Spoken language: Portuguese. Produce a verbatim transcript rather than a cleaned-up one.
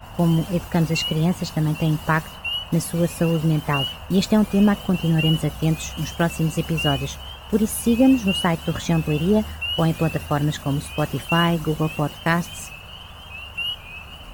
como educamos as crianças também tem impacto na sua saúde mental. E este é um tema a que continuaremos atentos nos próximos episódios. Por isso, siga-nos no site do Região de Leiria ou em plataformas como Spotify, Google Podcasts